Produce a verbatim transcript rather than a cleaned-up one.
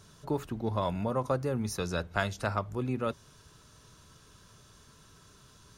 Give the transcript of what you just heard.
گفتگوها ما را قادر می‌سازد پنج تحولی را